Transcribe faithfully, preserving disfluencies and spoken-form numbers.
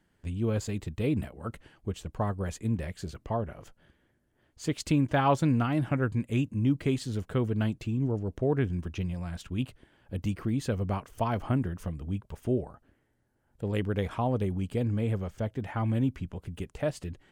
the U S A Today network, which the Progress Index is a part of. sixteen thousand nine hundred eight new cases of covid nineteen were reported in Virginia last week, a decrease of about five hundred from the week before. The Labor Day holiday weekend may have affected how many people could get tested,